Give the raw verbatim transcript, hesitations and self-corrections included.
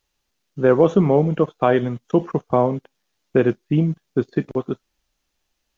There was a moment of silence so profound that it seemed the city was asleep.